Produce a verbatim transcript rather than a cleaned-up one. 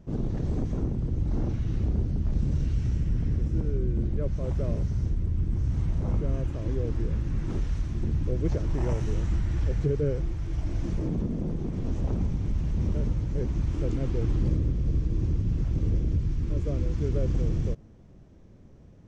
就是要拍照，现在朝右边，我不想去右边，我觉得很很很那个，那算了，就在走走。